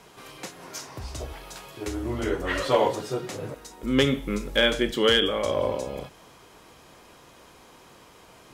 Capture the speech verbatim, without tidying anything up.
Det er nu lækkert, når vi sover sig selv. Mængden af ritualer og